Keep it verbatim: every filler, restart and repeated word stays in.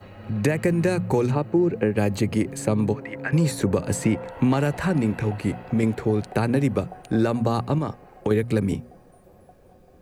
ꯗꯦꯛꯀꯥꯟꯗ ꯀꯣꯜꯍꯥꯄꯨꯔ ꯔꯥꯖ꯭ꯌꯒꯤ ꯁꯝꯚꯥꯖꯤ ꯑꯅꯤꯁꯨꯕ ꯑꯁꯤ ꯃꯔꯥꯊꯥ ꯅꯤꯡꯊꯧꯒꯤ ꯃꯤꯡꯊꯣꯜ ꯇꯥꯟꯅꯔꯤꯕ ꯂꯝꯕꯥ ꯑꯃ ꯑꯣꯏꯔꯛꯂꯝꯃꯤ꯫